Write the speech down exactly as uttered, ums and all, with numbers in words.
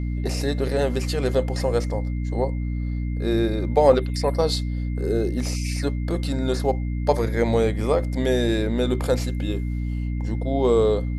essayer de réinvestir les vingt pour cent restantes, tu vois. Et bon, les pourcentages, euh, il se peut qu'ils ne soient pas vraiment exacts, mais, mais le principe y est. Du coup, euh,